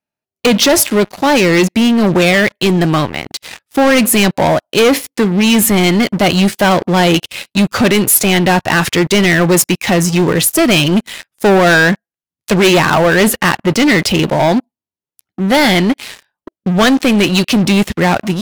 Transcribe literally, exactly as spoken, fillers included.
It just requires being aware in the moment. For example, if the reason that you felt like you couldn't stand up after dinner was because you were sitting for three hours at the dinner table, then one thing that you can do throughout the